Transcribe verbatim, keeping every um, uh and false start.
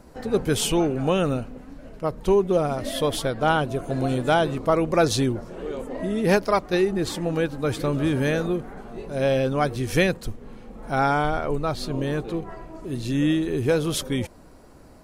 Toda pessoa humana, para toda a sociedade, a comunidade, para o Brasil. E retratei nesse momento que nós estamos vivendo, é, no advento, a, o nascimento de Jesus Cristo.